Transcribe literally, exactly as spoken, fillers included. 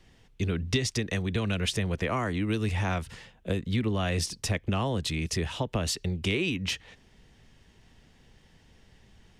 you know, distant and we don't understand what they are. You really have uh, utilized technology to help us engage